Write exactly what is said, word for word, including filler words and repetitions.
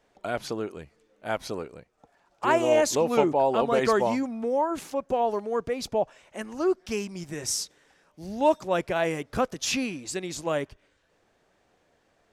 Absolutely. Absolutely. I little, asked little Luke, football, I'm like, baseball. Are you more football or more baseball? And Luke gave me this look like I had cut the cheese. And he's like,